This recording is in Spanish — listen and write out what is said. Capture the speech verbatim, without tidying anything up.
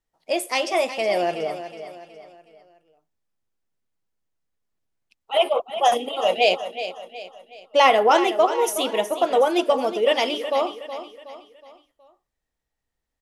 Es, ahí ya dejé de verlo. Vale, como un padrino bebé. Claro, Wanda y Cosmo sí, pero después cuando Wanda y Cosmo tuvieron al hijo,